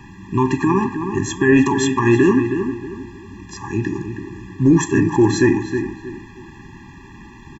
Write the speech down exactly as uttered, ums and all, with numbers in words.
Nautica and Sperry Top Spider. Spider. Boost and Kosei.